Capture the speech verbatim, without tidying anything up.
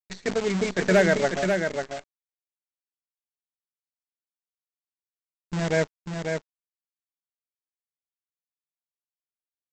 इसके तो बिल्कुल कचरा कर रखा कचरा कर रखा रैप रैप